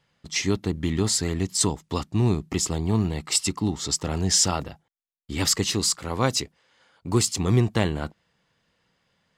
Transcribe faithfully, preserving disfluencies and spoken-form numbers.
чье-то белесое лицо, вплотную прислоненное к стеклу со стороны сада. Я вскочил с кровати, гость моментально от...